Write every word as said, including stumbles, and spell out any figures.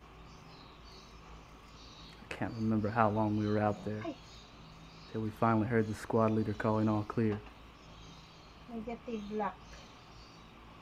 I can't remember how long we were out there, till we finally heard the squad leader calling all clear. Negative luck.